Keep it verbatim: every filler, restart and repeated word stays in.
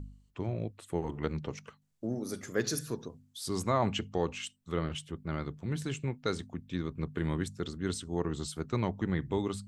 от твоя гледна точка? У, за човечеството. Съзнавам, че повече време ще ти отнеме да помислиш, но тези, които идват на Прима Виста, разбира се, говорих за света, но ако има и български